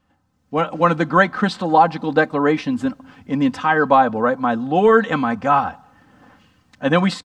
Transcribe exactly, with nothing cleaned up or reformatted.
One of the great Christological declarations in, in the entire Bible, right? My Lord and my God. And then we see